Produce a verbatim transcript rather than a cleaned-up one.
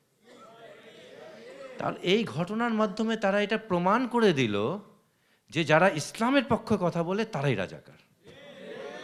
তার এই ঘটনার মাধ্যমে তারা এটা প্রমাণ করে দিল যে যারা ইসলামের পক্ষে কথা বলে তারাই রাজাকার।